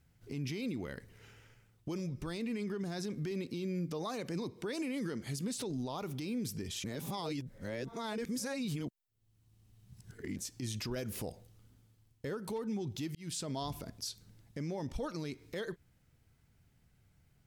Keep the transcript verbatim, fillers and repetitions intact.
in January when Brandon Ingram hasn't been in the lineup. And look, Brandon Ingram has missed a lot of games this year. Is dreadful. Eric Gordon will give you some offense. And more importantly, Eric